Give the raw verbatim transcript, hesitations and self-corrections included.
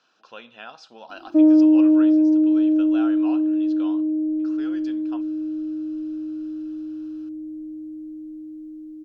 clean house. Well, I, I think there's a lot of reasons to believe that Larry Martin is gone. Clearly didn't come.